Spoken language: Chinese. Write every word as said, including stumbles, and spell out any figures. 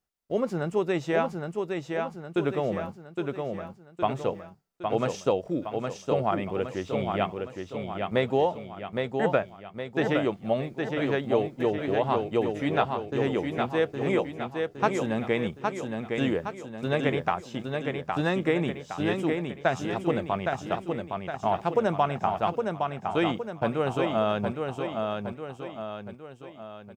我们只能做这些啊，我们只能做这些啊，对的跟我们，对的跟我们防守。 我们守护我们中华民国的决心一样，我的决心一样。美国、美国、日本这些有盟、这些这些有有国哈、友军呐，这些友军这些朋友，他只能给你，他只能给资源，只能给你打气，只能给你打，只能给你协助，但是他不能帮你打仗，不能帮你打啊，他不能帮你打仗，他不能帮你打。所以很多人说，呃，很多人说，呃，很多人说，呃，很多人说，呃。